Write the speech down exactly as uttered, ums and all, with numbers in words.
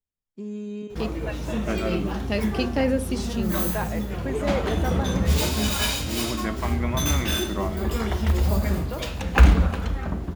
O que E que estás a fazer? Estás- O que é que estás assistindo? tá, é, pois é, eu estava a ver. 내 방금 한 명이 들어왔네.